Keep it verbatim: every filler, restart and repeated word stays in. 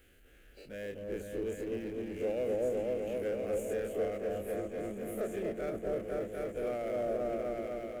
né, de pessoas que, jovens que tiveram acesso a facilitar